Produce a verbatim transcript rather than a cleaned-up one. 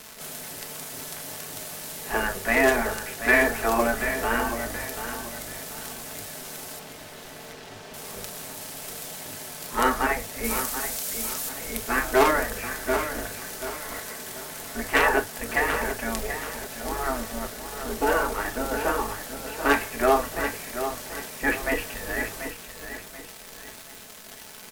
and bear spiritual experience. Almighty, nourish the cat, the cat to one of the bomb, I do the song. Smashed it off, smashed it off, just missed it, just missed it.